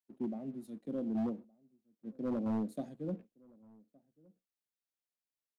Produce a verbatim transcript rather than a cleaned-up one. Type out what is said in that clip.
يبقى عنده ذاكرة للغة، ذاكرة لغوية، صح كده؟